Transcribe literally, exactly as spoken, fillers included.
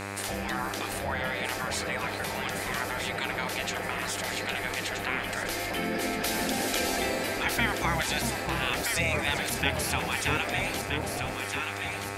for a four-year university like you're going further. You're going to go get your master's. You're going to go get your doctorate. My favorite part was just um, seeing them expect so much out of me. Expect so much out of me.